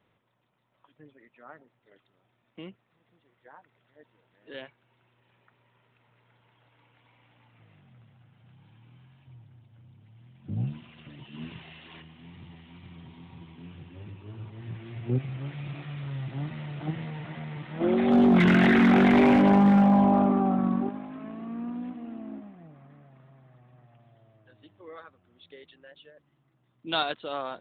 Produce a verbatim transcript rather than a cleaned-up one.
Depends what you're driving compared to it. Hmm? Depends what you're driving compared to it, man. Yeah. Does Equal Row have a boost gauge in that shit? No, it's uh